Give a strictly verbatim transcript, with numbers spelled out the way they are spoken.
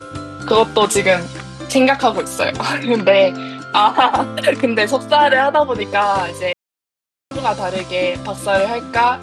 그것도 지금 생각하고 있어요. 근데 아 근데 석사를 하다 보니까 이제 가 다르게 박사를 할까